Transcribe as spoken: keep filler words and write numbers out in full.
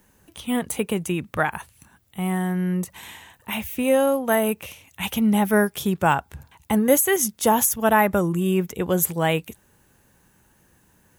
I can't take a deep breath, and I feel like I can never keep up. And this is just what I believed it was like.